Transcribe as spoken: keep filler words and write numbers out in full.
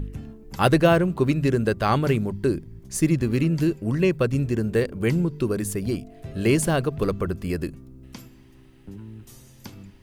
அதுகாறும் குவிந்திருந்த தாமரை மொட்டு சிறிது விரிந்து உள்ளே பதிந்திருந்த வெண்முத்து வரிசையை லேசாகப் புலப்படுத்தியது.